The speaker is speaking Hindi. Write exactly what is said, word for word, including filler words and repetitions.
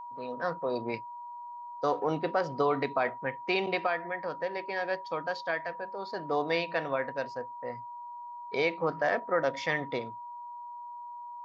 कोई ना कोई भी। तो उनके पास दो डिपार्टमेंट तीन डिपार्टमेंट होते हैं, लेकिन अगर छोटा स्टार्टअप है तो उसे दो में ही कन्वर्ट कर सकते हैं। एक होता है प्रोडक्शन टीम।